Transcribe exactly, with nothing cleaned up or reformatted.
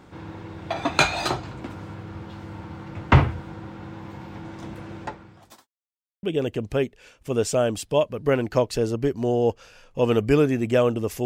We're going to compete for the same spot, but Brennan Cox has a bit more of an ability to go into the full